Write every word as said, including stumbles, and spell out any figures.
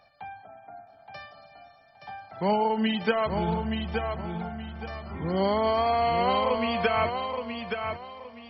Formidable, formidable, formidable, formidable.